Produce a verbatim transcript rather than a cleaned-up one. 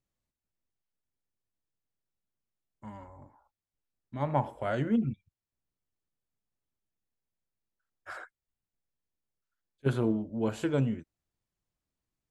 哦，妈妈怀孕了，就是我是个女，